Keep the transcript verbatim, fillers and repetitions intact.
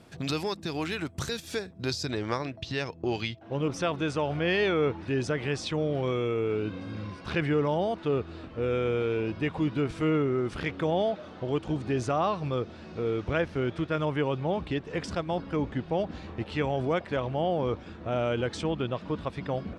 Nous avons interrogé le préfet de Seine-et-Marne, Pierre Horry. On observe désormais euh, des agressions euh, très violentes, euh, des coups de feu fréquents, on retrouve des armes, euh, bref, euh, tout un environnement qui est extrêmement préoccupant et qui renvoie clairement euh, à l'action de narcotrafiquants.